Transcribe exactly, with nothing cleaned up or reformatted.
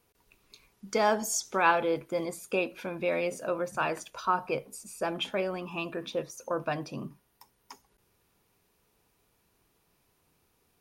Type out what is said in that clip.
Doves sprouted, then escaped from various oversized pockets, some trailing handkerchiefs or bunting.